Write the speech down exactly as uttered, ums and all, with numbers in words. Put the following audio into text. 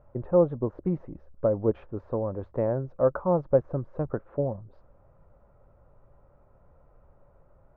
Intelligible species, by which the soul understands, are caused by some separate forms.